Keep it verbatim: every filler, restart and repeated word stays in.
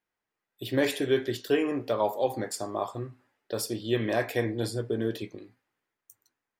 Ich möchte wirklich dringend darauf aufmerksam machen, dass wir hier mehr Kenntnisse benötigen.